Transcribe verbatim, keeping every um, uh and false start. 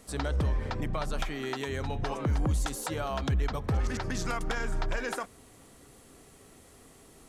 C'est métaux, ni pas acheté, y'a y'a mon bon, mais où c'est si, mais des bacons. Biche la baise, elle est sa